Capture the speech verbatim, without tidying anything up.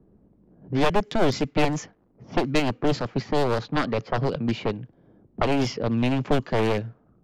The other two recipients said being a police officer was not their childhood ambition, but it is a meaningful career.